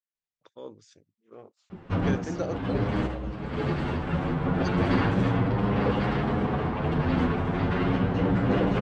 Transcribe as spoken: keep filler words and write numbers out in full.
خالص يعني آه، كانت أنت أكتر